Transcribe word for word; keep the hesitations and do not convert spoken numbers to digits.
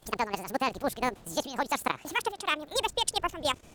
Tam pełno leży z butelki, puszki, no z dziećmi chodzi aż strach. Zwłaszcza wieczorami, niebezpiecznie po sobie.